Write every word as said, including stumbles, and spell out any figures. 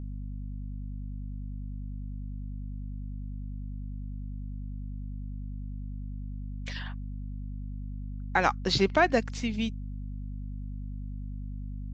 Alors, j'ai pas d'activité